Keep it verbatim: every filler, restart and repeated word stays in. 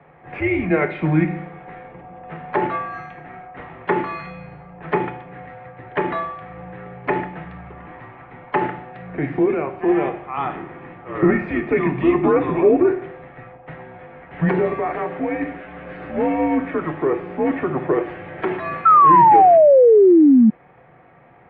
Teen, actually. Okay, slow down, slow down. Can we see you take a deep breath and hold it? Breathe out about halfway. Slow trigger press, slow trigger press. There you go.